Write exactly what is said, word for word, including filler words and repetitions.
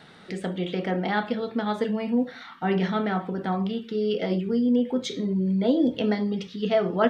इस अपडेट लेकर मैं आपके खिदमत में हाजिर हुई हूँ और यहाँ मैं आपको बताऊंगी कि यूएई ने कुछ नई अमेंडमेंट की है वर्क